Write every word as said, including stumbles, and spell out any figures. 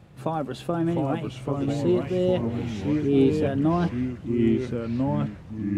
Fibrous foam anyway, fibrous foam, you see it there. Here's a knife. Here's a knife.